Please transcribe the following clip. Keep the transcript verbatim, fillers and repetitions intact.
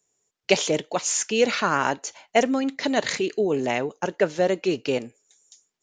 Gellir gwasgu'r had er mwyn cynhyrchu olew ar gyfer y gegin.